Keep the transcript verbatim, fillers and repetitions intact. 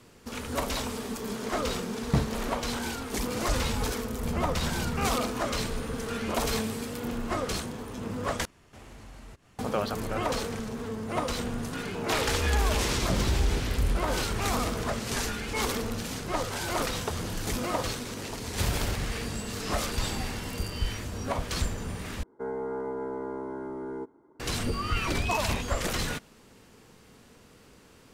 No te vas a curar.